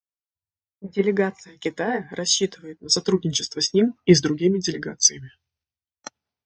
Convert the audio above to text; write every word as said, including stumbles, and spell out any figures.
Делегация Китая рассчитывает на сотрудничество с ним и с другими делегациями.